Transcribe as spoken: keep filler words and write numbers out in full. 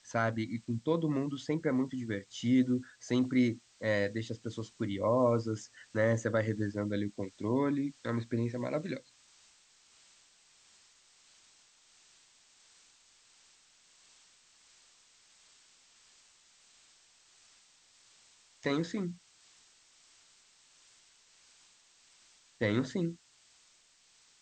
sabe? E com todo mundo sempre é muito divertido, sempre é, deixa as pessoas curiosas, né? Você vai revezando ali o controle, é uma experiência maravilhosa. Tenho sim, tenho sim.